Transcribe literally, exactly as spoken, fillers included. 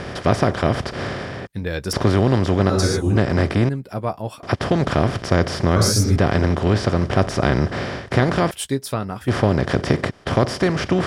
Wasserkraft. In der Diskussion um sogenannte grüne Energien nimmt aber auch Atomkraft seit neuestem wieder einen größeren Platz ein. Kernkraft steht zwar nach wie vor in der Kritik, trotzdem stuft